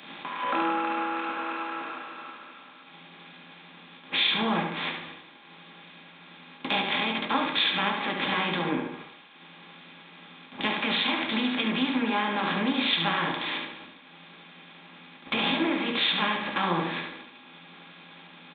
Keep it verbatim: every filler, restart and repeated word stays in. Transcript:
Shorts. Er trägt oft schwarze Kleidung. Das Geschäft lief in diesem Jahr noch nie schwarz. Der Himmel sieht schwarz aus.